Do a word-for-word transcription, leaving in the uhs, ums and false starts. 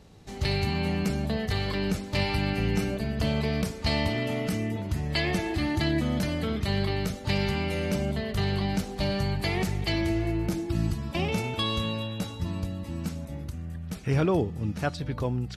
Hey, hallo und herzlich willkommen